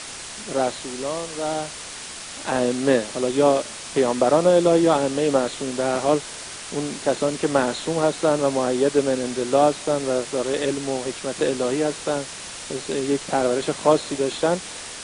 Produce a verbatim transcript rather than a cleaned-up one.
رسولان و ائمه، حالا یا پیامبران الهی یا ائمه معصومین، به هر حال اون کسانی که معصوم هستن و مؤید من عند الله هستن و دارای علم و حکمت الهی هستن، یک پرورش خاصی داشتن،